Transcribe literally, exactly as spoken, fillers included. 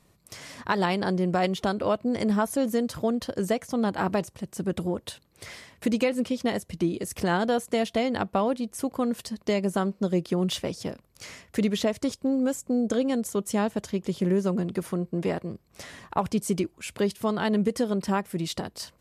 Allein an den beiden Standorten in Hassel sind rund sechshundert Arbeitsplätze bedroht. Für die Gelsenkirchener S P D ist klar, dass der Stellenabbau die Zukunft der gesamten Region schwäche. Für die Beschäftigten müssten dringend sozialverträgliche Lösungen gefunden werden. Auch die C D U spricht von einem bitteren Tag für die Stadt.